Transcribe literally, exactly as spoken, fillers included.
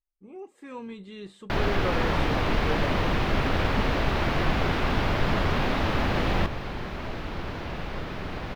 Nenhum filme de super-herói.